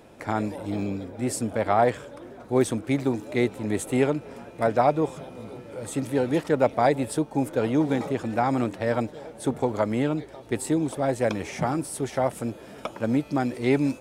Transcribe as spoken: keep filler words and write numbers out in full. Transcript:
kann in diesen Bereich, wo es um Bildung geht, investieren, weil dadurch sind wir wirklich dabei, die Zukunft der jugendlichen Damen und Herren zu programmieren, beziehungsweise eine Chance zu schaffen, damit man eben